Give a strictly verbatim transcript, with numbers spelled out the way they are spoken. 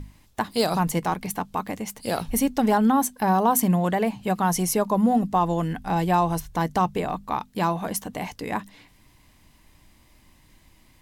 Kansi tarkistaa paketista. Joo. Ja sitten on vielä nas, äh, lasinuudeli, joka on siis joko mungpavun äh, jauhosta tai tapiookka-jauhoista tehtyjä.